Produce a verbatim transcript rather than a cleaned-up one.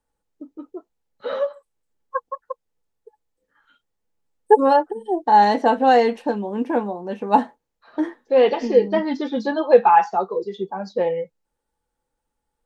什么？哎，小时候也蠢萌蠢萌的是吧？对，但是但嗯是就是真的会把小狗就是当成